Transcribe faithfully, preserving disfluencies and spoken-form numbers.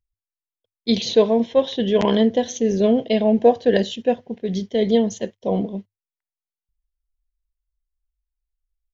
Il se renforce durant l'intersaison et remporte la Supercoupe d'Italie en septembre.